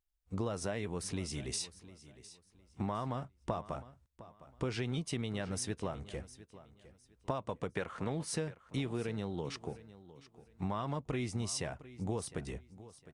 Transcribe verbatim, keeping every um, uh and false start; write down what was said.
Глаза его слезились. «Мама, папа, пожените меня на Светланке». Папа поперхнулся и выронил ложку. Мама, произнеся: «Господи,